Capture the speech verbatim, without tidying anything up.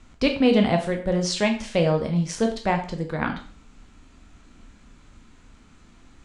Dick made an effort, but his strength failed and he slipped back to the ground.